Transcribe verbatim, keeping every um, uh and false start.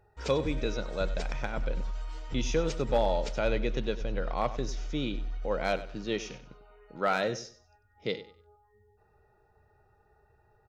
Kobe doesn't let that happen. He shows the ball to either get the defender off his feet or out of position. Rise, hit.